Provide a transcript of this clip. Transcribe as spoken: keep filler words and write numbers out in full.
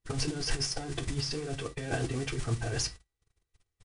considers his style to be similar to air and imagery from Paris.